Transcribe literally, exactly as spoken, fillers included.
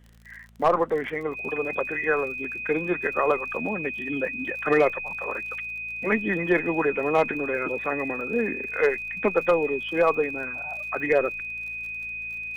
மாறுபட்ட விஷயங்கள் கூடுதலாக பத்திரிகையாளர்களுக்கு தெரிஞ்சிருக்க காலகட்டமும் இன்னைக்கு இல்லை. இங்கே தமிழ்நாட்டை பொறுத்த வரைக்கும் இன்னைக்கு இங்கே இருக்கக்கூடிய தமிழ்நாட்டினுடைய அரசாங்கமானது கிட்டத்தட்ட ஒரு சுயாதீன அதிகாரத்தை